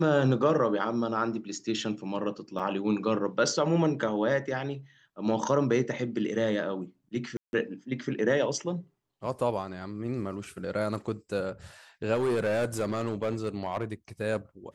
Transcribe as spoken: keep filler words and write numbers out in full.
ما نجرب يا عم، انا عندي بلاي ستيشن، في مره تطلع لي ونجرب. بس عموما كهوايات يعني مؤخرا بقيت احب القرايه قوي. ليك في ليك في القرايه اصلا؟ اه طبعا يا عم، مين مالوش في القرايه؟ انا كنت آه، غاوي قرايات زمان، وبنزل معارض الكتاب و...